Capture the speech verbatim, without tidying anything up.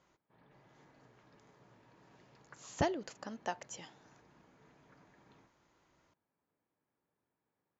салют вконтакте